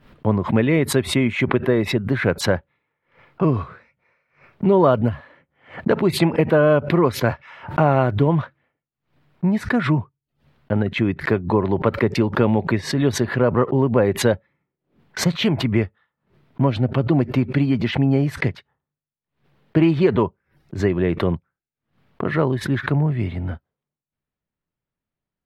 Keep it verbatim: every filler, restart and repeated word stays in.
Он ухмыляется, все еще пытаясь отдышаться. Ух, ну ладно. Допустим, это просто. А дом? Не скажу. Она чует, как к горлу подкатил комок из слез и храбро улыбается. Зачем тебе? Можно подумать, ты приедешь меня искать. Приеду, заявляет он. Пожалуй, слишком уверенно.